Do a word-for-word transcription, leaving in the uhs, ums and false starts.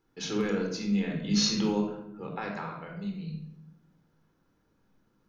也是为了纪念伊西多和艾达而命名。